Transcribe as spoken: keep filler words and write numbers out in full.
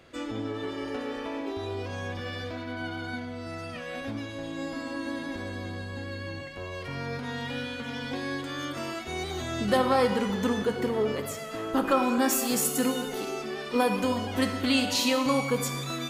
Давай друг друга трогать, пока у нас есть руки, ладонь, предплечье, локоть.